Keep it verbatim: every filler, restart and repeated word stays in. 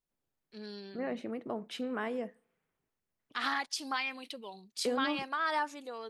Meu, eu Hum. achei muito bom. Tim Maia. Ah, Tim Maia é muito bom. Tim Eu Maia não, é maravilhoso.